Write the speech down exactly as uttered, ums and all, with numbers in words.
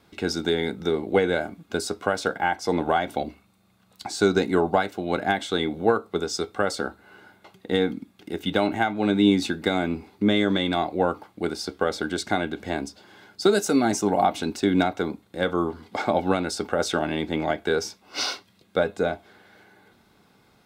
because of the, the way that the suppressor acts on the rifle, so that your rifle would actually work with a suppressor. If, if you don't have one of these, your gun may or may not work with a suppressor, just kind of depends. So that's a nice little option too, not to ever I'll run a suppressor on anything like this. But uh,